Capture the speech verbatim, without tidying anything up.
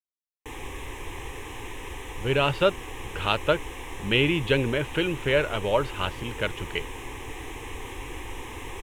وراثت، گھاتک، میری جنگ میں فلم فیئر ایوارڈز حاصل کر چکے